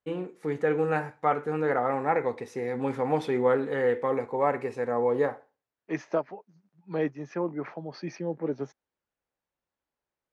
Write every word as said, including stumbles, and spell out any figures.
¿Y fuiste a algunas partes donde grabaron Narcos? Que sí es muy famoso, igual eh, Pablo Escobar, que se grabó allá. Está fo Medellín se volvió famosísimo por esas